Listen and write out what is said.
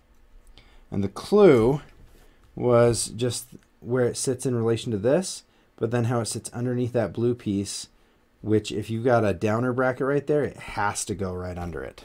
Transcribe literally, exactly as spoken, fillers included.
And the clue was just where it sits in relation to this, but then how it sits underneath that blue piece, which if you've got a downer bracket right there, it has to go right under it.